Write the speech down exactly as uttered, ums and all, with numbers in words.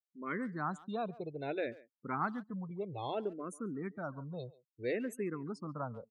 மழை ஜாஸ்தியா இருக்கிறதுனால ப்ராஜெக்ட் முடிய நாலு மாசம் லேட் ஆகும்னு வேலை செய்யறவங்க சொல்றாங்க.